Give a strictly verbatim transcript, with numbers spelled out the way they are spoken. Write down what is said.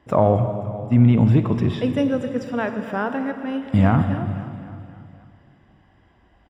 het al op die manier ontwikkeld is? Ik denk dat ik het vanuit mijn vader heb meegekregen. Ja.